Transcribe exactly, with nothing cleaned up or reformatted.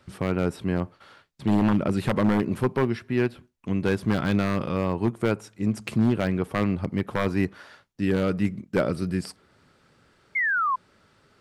Fall, da ist mir, ist mir jemand, also ich habe American Football gespielt und da ist mir einer äh, rückwärts ins Knie reingefallen und hat mir quasi die, die, der, also das